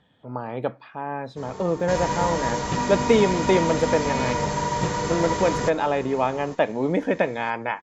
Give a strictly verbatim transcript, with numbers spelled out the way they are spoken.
ไม้กับผ้าใช่ไหมเออก็น่าจะเข้านะแล้วธีมธีมมันจะเป็นยังไงมันมันควรจะเป็นอะไรดีวะงานแต่งมุ้ยไม่เคยแต่งงานน่ะ